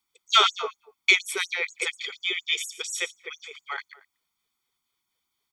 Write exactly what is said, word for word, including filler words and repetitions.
So it's a it's a community specific work.